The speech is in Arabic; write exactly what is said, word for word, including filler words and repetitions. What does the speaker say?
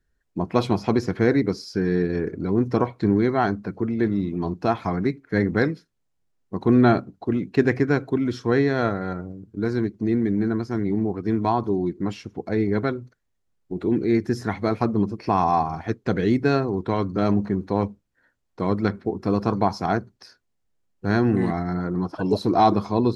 ما اطلعش مع اصحابي سفاري، بس آه، لو انت رحت نويبع انت كل المنطقه حواليك فيها جبال. فكنا كل كده كده كل شويه آه، لازم اتنين مننا مثلا يقوموا واخدين بعض ويتمشوا فوق اي جبل، وتقوم ايه تسرح بقى لحد ما تطلع حته بعيده، وتقعد بقى ممكن تقعد تقعد لك فوق تلات اربع ساعات. فاهم؟ مم. ولما تخلصوا القعده خالص